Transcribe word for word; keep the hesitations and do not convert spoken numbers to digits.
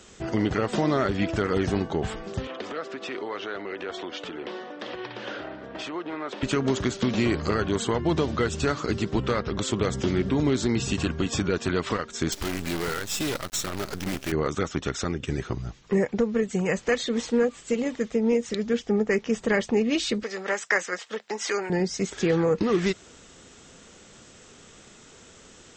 У микрофона Виктор Айзенков. Здравствуйте, уважаемые радиослушатели. Сегодня у нас в петербургской студии «Радио Свобода» в гостях депутат Государственной Думы, заместитель председателя фракции «Справедливая Россия» Оксана Дмитриева. Здравствуйте, Оксана Генриховна. Добрый день. А старше восемнадцати лет это имеется в виду, что мы такие страшные вещи будем рассказывать про пенсионную систему? Ну, ведь...